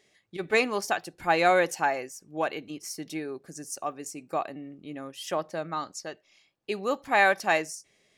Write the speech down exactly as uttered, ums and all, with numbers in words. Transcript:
your brain will start to prioritize what it needs to do because it's obviously gotten, you know, shorter amounts. But it will prioritize